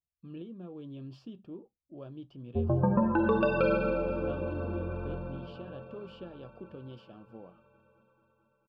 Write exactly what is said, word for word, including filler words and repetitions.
Mlima wenye msitu wa miti mirefu. Mawingu meupe ni ishara tosha ya kutonyesha mvua.